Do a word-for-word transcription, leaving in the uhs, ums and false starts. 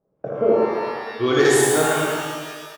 Böyle eskiden